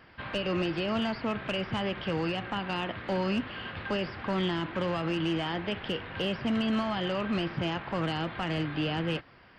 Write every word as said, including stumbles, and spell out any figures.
pero me llevo la sorpresa de que voy a pagar hoy, pues con la probabilidad de que ese mismo valor me sea cobrado para el día de hoy.